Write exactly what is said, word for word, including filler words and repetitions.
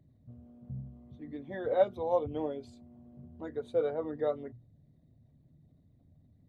So you can hear it adds a lot of noise. Like I said, I haven't gotten the